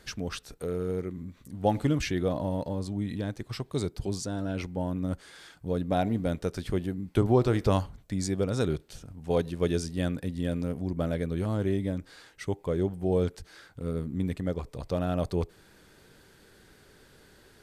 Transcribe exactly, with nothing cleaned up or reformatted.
És most ö, van különbség a, a, az új játékosok között hozzáállásban, vagy bármiben? Tehát, hogy, hogy több volt a vita tíz évvel ezelőtt? Vagy, vagy ez egy ilyen, egy ilyen urbán legenda, hogy ah, régen sokkal jobb volt, ö, mindenki megadta a találatot?